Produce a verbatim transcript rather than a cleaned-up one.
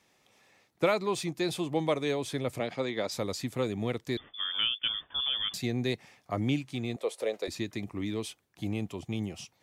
Tras los intensos bombardeos en la Franja de Gaza, la cifra de muertes asciende a mil quinientos treinta y siete, incluidos quinientos niños.